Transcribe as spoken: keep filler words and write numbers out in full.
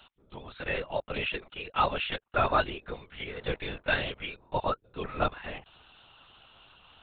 दूसरे ऑपरेशन की आवश्यकता वाली गंभीर जटिलताएं भी बहुत दुर्लभ हैं।